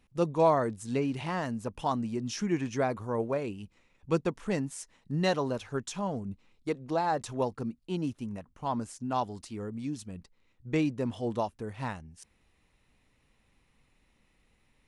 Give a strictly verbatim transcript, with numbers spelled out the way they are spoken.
The guards laid hands upon the intruder to drag her away, but the prince nettled at her tone, yet glad to welcome anything that promised novelty or amusement, bade them hold off their hands.